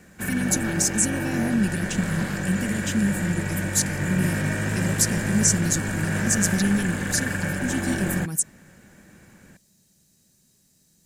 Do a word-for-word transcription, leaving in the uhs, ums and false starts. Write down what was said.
Financován z azylového, migračního a integračního fondu Evropské unie. Evropská komise nezodpovídá za zveřejněný obsah a využití informací.